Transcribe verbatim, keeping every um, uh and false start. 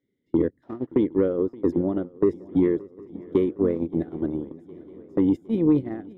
year. Concrete Rose is one of this year's Gateway nominees. So you see we have